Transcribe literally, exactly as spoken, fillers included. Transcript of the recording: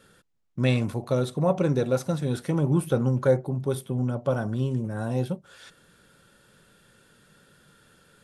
Me he enfocado es como a aprender las canciones que me gustan. Nunca he compuesto una para mí ni nada de eso.